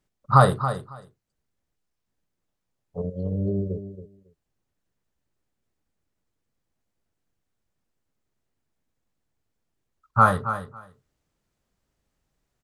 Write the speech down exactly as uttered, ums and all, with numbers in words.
はい。おー。はい。